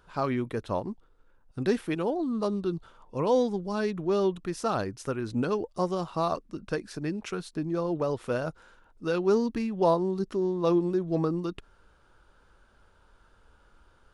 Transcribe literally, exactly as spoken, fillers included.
how you get on, and if in all London, or all the wide world besides, there is no other heart that takes an interest in your welfare, there will be one little lonely woman that